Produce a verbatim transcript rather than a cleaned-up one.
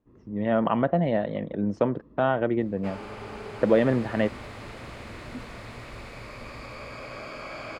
يعني عامة هي يعني النظام بتاعها غبي جدا يعني. طب وأيام الامتحانات؟